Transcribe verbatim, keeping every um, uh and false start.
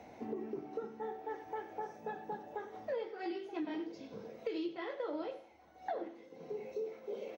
Нахвалюся, Марче. Твій тато ось тут.